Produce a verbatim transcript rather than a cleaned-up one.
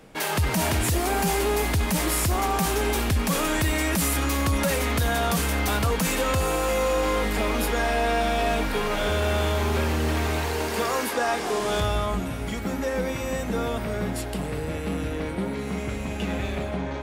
Back around, you've been burying the hurt you carry.